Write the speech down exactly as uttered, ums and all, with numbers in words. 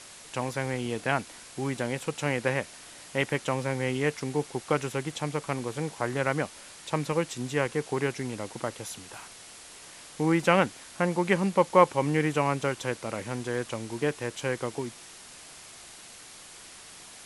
정상회의에 대한 우의장의 초청에 대해 에이펙 정상회의에 중국 국가주석이 참석하는 것은 관례라며 참석을 진지하게 고려 중이라고 밝혔습니다. 우 의장은 한국이 헌법과 법률이 정한 절차에 따라 현재의 정국에 대처해가고 있